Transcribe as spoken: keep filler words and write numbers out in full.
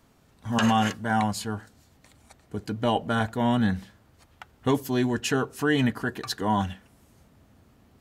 harmonic balancer. Put the belt back on and hopefully we're chirp free and the cricket's gone.